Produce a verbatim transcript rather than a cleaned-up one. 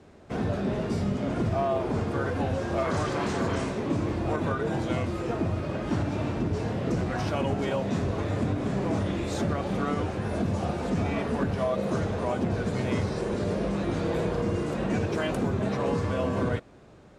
Uh, vertical, uh, horizontal zoom, or vertical zoom. Another shuttle wheel. Scrub through as we need, or jog through the project as we need. And the transport controls available right